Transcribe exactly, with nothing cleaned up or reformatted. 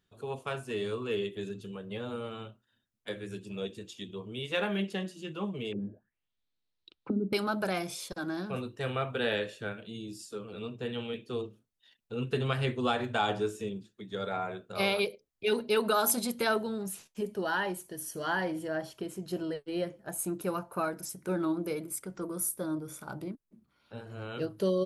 O que eu vou fazer? Eu leio, às vezes de manhã, às vezes de noite antes de dormir. Geralmente antes de dormir, Quando tem uma brecha, né? quando tem uma brecha. Isso. Eu não tenho muito. Eu não tenho uma regularidade, assim, tipo, de horário e tal. É, eu, eu gosto de ter alguns rituais pessoais, eu acho que esse de ler assim que eu acordo se tornou um deles que eu tô gostando, sabe? Eu Aham. tô